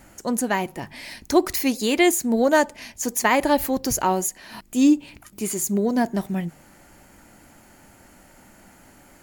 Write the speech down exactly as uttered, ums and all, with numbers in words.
und so weiter. Druckt für jedes Monat so zwei, drei Fotos aus, die dieses Monat nochmal